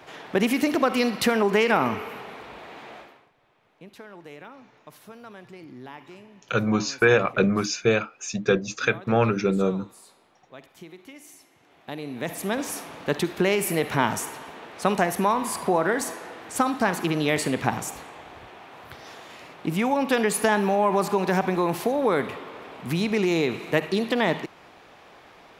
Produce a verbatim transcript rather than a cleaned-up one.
But if you think about the internal data, Atmosphère, atmosphère, cita distraitement le jeune homme. And investments that took place in the past, sometimes months, quarters, sometimes even years in the past. If you want to understand more what's going to happen going forward, we believe that internet